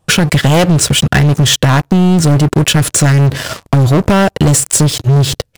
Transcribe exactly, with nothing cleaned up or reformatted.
Gräben zwischen einigen Staaten soll die Botschaft sein, Europa lässt sich nicht